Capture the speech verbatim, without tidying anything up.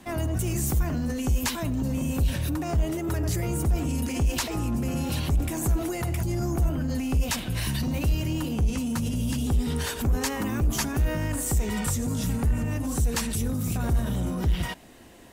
Reality's finally, finally better than my dreams, baby, baby. Because I'm with you only, lady. What I'm trying to say to you, say you find.